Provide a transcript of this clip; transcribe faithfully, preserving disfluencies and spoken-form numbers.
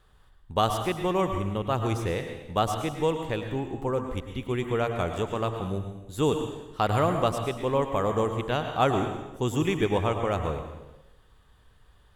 বাস্কেটবলৰ ভিন্নতা হৈছে বাস্কেটবল খেলটোৰ ওপৰত ভিত্তি কৰি কৰা কাৰ্যকলাপসমূহ য'ত সাধাৰণ বাস্কেটবলৰ পাৰদৰ্শিতা আৰু সঁজুলি ব্যৱহাৰ কৰা হয়।